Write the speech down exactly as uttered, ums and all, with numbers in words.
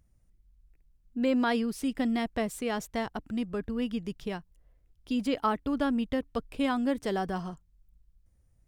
में मायूसी कन्नै पैसे आस्तै अपने बटुए गी दिक्खेआ की जे आटो दा मीटर पक्खे आंह्गर चला दा हा।